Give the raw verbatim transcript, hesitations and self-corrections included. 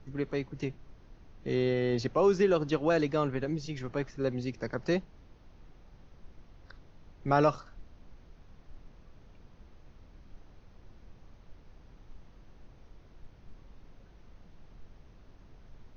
Ils voulaient pas écouter. Et j'ai pas osé leur dire ouais les gars enlevez la musique, je veux pas écouter de la musique, t'as capté? Mais alors